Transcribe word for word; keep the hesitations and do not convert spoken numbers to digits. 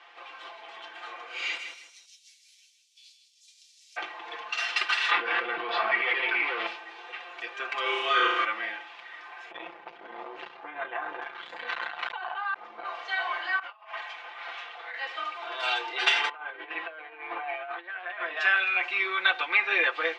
Esta es la cosa, aquí, aquí, aquí. Esto es nuevo modelo para mí. Sí, pero venga, le anda. Echar aquí una tomita y después